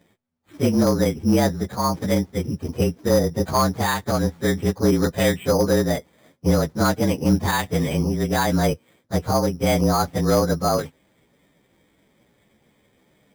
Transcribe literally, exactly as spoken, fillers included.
signal that he has the confidence that he can take the, the contact on a surgically repaired shoulder, that, you know, it's not going to impact, and, and he's a guy my, my colleague Danny Austin wrote about